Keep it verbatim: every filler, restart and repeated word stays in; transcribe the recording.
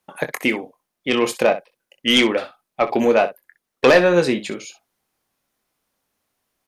actiu, il·lustrat, lliure, acomodat, ple de desitjos.